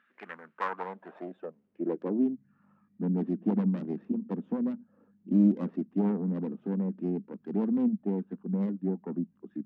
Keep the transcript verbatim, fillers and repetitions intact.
que lamentablemente se hizo en Quilapayún, donde asistieron más de cien personas y asistió una persona que posteriormente a ese funeral dio COVID positivo.